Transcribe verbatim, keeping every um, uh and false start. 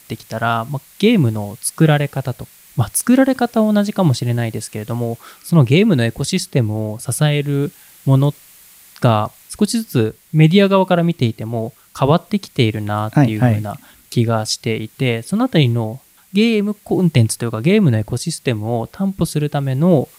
ってきたら、まあ、ゲームの作られ方と、まあ、作られ方は同じかもしれないですけれども、そのゲームのエコシステムを支えるものが少しずつメディア側から見ていても変わってきているなっていう風な気がしていて、はいはい、そのあたりのゲームコンテンツというかゲームのエコシステムを担保するための